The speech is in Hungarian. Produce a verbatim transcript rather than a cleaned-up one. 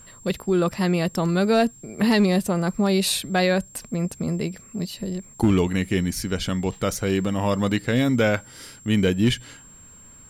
hogy kullog Hamilton mögött. Hamiltonnak ma is bejött, mint mindig, úgyhogy... Kullognék én is szívesen Bottas helyében a harmadik helyen, de mindegy is.